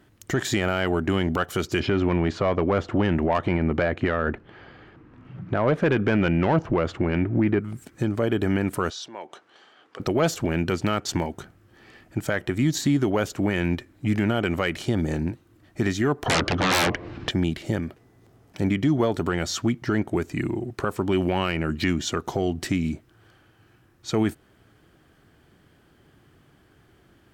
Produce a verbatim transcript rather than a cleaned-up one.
Trixie and I were doing breakfast dishes when we saw the west wind walking in the backyard. Now, if it had been the northwest wind, we'd have invited him in for a smoke. But the west wind does not smoke. In fact, if you see the west wind, you do not invite him in. It is your part to go out to meet him. And you do well to bring a sweet drink with you, preferably wine or juice or cold tea. So we've